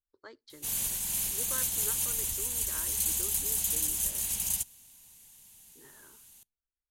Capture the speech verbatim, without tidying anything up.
like ginger. Rhubarb's enough on its own, guys. You don't need ginger. No.